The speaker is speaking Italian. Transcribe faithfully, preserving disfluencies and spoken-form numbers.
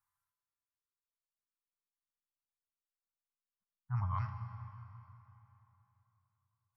Ah, madonna.